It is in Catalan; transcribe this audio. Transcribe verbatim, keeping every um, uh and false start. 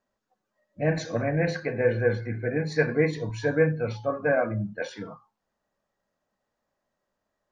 Nens o nenes que des dels diferents serveis observen trastorns de l'alimentació.